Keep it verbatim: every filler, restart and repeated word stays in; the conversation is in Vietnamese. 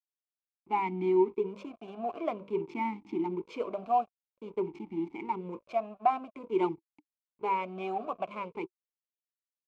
Và nếu tính chi phí mỗi lần kiểm tra chỉ là một triệu đồng thôi, thì tổng chi phí sẽ là một trăm ba mươi tư tỷ đồng. Và nếu một mặt hàng phải